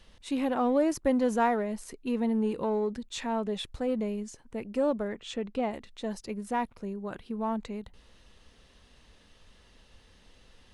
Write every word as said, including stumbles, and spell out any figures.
She had always been desirous, even in the old, childish playdays, that Gilbert should get just exactly what he wanted.